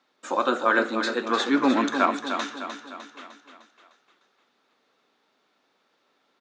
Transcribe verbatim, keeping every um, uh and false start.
Fordert allerdings etwas Übung und Kraft.